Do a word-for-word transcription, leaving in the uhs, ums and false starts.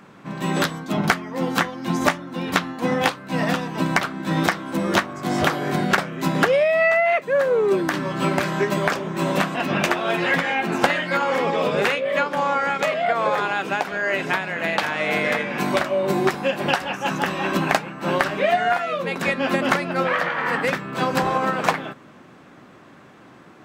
Saturday night. Here I begin to twinkle, to think no more of it.